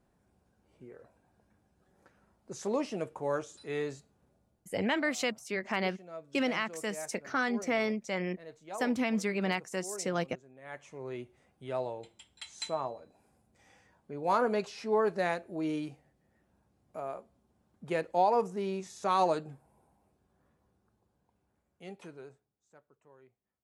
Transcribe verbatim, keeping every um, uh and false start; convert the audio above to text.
here. The solution, of course, is in memberships, you're kind of given access to content, and sometimes you're given access to like a naturally yellow solid. We want to make sure that we uh, get all of the solid into the separatory